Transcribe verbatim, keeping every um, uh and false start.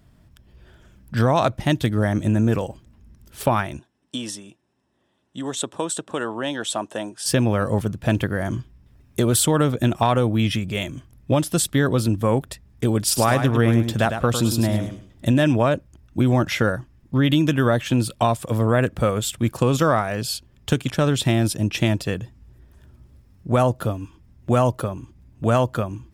Draw a pentagram in the middle. Fine. Easy. You were supposed to put a ring or something similar over the pentagram. It was sort of an auto-Ouija game. Once the spirit was invoked, it would slide, slide the, the ring, ring to that, that person's, person's name. name. And then what? We weren't sure. Reading the directions off of a Reddit post, we closed our eyes, took each other's hands, and chanted, "Welcome, welcome, welcome."